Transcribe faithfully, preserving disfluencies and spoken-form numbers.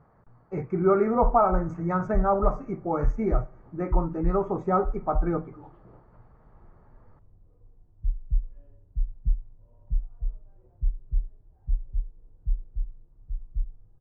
Escribió libros para la enseñanza en aulas y poesías de contenido social y patriótico.